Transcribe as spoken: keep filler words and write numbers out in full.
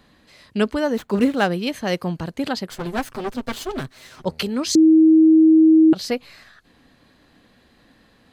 no pueda descubrir la belleza de compartir la sexualidad con otra persona, o que no se